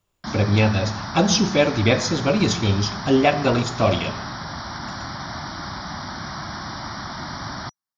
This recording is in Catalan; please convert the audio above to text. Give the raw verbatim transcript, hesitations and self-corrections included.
Premiades, han sofert diverses variacions al llarg de la història.